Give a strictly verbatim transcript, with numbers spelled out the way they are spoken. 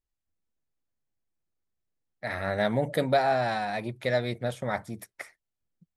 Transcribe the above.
انا ممكن بقى اجيب كلاب يتمشوا مع تيتك.